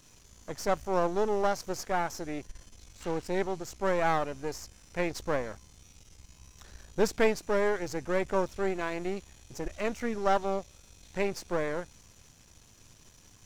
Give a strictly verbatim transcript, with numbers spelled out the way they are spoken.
except for a little less viscosity, so it's able to spray out of this paint sprayer. This paint sprayer is a Graco three ninety. It's an entry-level paint sprayer.